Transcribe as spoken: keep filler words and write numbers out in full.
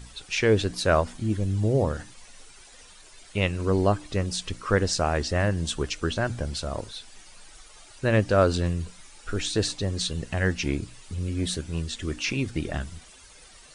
shows itself even more in reluctance to criticize ends which present themselves than it does in persistence and energy in the use of means to achieve the end.